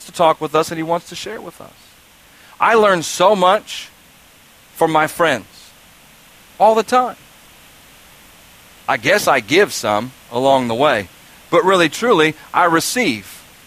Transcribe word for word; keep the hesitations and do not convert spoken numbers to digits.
to talk with us and he wants to share with us. I learn so much from my friends all the time. I guess I give some along the way, but really, truly, I receive